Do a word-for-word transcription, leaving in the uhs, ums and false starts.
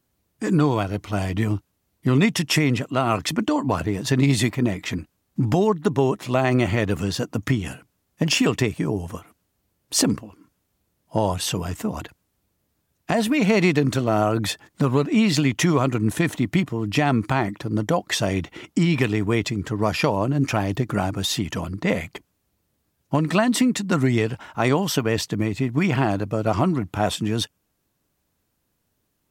No, I replied. You'll, you'll need to change at Largs, but don't worry, it's an easy connection. Board the boat lying ahead of us at the pier, and she'll take you over. Simple. Or so I thought. As we headed into Largs, there were easily two hundred fifty people jam-packed on the dockside, eagerly waiting to rush on and try to grab a seat on deck. On glancing to the rear, I also estimated we had about a hundred passengers